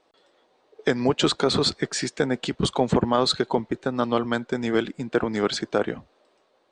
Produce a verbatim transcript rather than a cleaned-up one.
En muchos casos existen equipos conformados que compiten anualmente a nivel interuniversitario.